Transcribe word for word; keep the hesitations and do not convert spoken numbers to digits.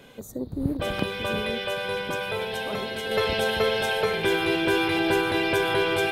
listen to you.